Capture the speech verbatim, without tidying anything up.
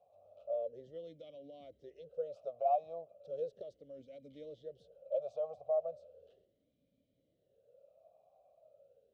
Um, he's really done a lot to increase the value to his customers at the dealerships and the service departments.